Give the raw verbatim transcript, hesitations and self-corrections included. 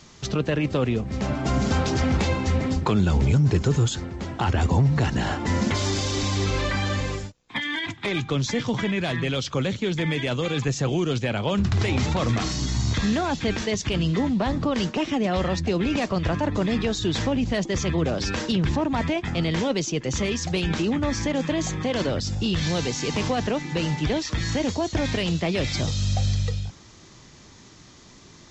nuestro territorio. Con la unión de todos, Aragón gana. El Consejo General de los Colegios de Mediadores de Seguros de Aragón te informa. No aceptes que ningún banco ni caja de ahorros te obligue a contratar con ellos sus pólizas de seguros. Infórmate en el nueve siete seis, veintiuno cero tres cero dos y nueve siete cuatro, veintidós cero cuatro treinta y ocho.